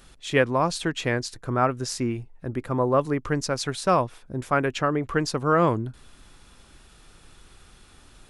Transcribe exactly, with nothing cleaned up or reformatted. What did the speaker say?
She had lost her chance to come out of the sea and become a lovely princess herself and find a charming prince of her own.